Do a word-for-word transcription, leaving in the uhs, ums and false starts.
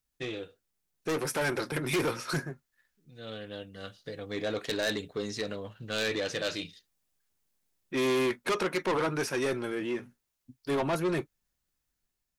Sí. Sí, pues están entretenidos. No, no, no, pero mira lo que es la delincuencia, no, no debería ser así. ¿Y qué otro equipo grande es allá en Medellín? Digo, más bien,